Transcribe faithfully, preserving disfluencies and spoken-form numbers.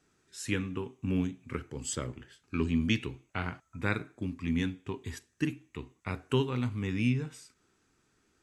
siendo muy responsables. Los invito a dar cumplimiento estricto a todas las medidas